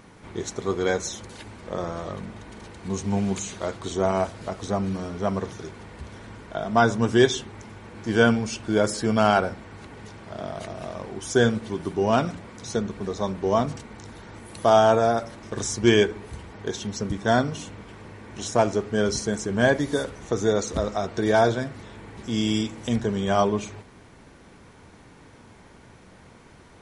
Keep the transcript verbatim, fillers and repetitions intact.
este regresso uh, nos números a que já, a que já, me, já me referi. Uh, mais uma vez, tivemos que acionar uh, o centro de Boane, o centro de documentação de Boane, para receber estes moçambicanos, prestar-lhes a primeira assistência médica, fazer a, a, a triagem e encaminhá-los